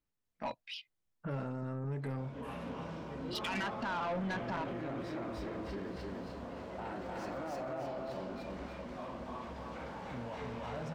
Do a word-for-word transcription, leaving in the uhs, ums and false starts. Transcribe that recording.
Top. Ah, legal. Já Natal, Natal.